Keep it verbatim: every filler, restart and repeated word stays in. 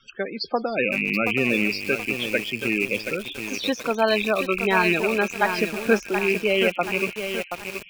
i spadają na ziemię niestety, czy tak się dzieje u was też? Wszystko zależy od odmiany. U nas tak się po prostu nie dzieje.